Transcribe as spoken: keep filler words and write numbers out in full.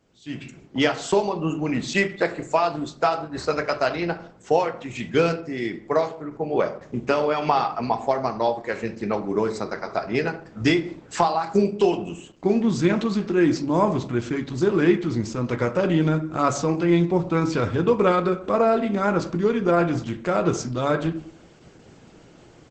E a soma dos municípios é que faz o estado de Santa Catarina forte, gigante, próspero como é. Então é uma, uma forma nova que a gente inaugurou em Santa Catarina de falar com todos. Com duzentos e três novos prefeitos eleitos em Santa Catarina, a ação tem a importância redobrada para alinhar as prioridades de cada cidade